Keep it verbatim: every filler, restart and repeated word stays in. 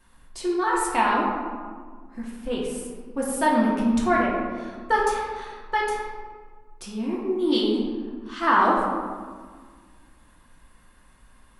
To Moscow? Her face was suddenly contorted. But, but, dear me, how?